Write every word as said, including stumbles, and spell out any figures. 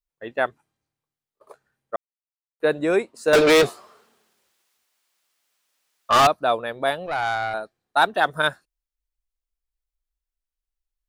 bảy trăm. Trên dưới Series hợp đầu này em bán là tám trăm ha.